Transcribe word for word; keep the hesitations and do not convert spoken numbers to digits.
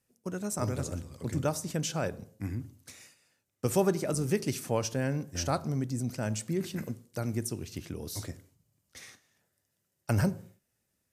oder das andere. Oder das andere. Okay. Und du darfst dich entscheiden. Mhm. Bevor wir dich also wirklich vorstellen, ja. starten wir mit diesem kleinen Spielchen und dann geht's so richtig los. Okay. Anhand